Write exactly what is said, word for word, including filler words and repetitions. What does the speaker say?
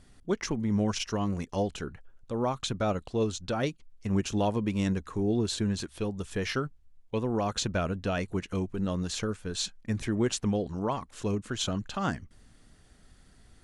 Which will be more strongly altered, the rocks about a closed dike, in which lava began to cool as soon as it filled the fissure, or the rocks about a dike which opened on the surface and through which the molten rock flowed for some time?